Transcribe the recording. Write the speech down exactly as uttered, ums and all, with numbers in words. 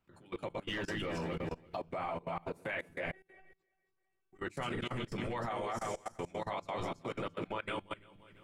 a couple of years ago about, about the fact that we were trying to get into Morehouse, but Morehouse always putting up the money, money, money.